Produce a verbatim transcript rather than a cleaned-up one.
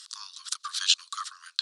all of the provisional government.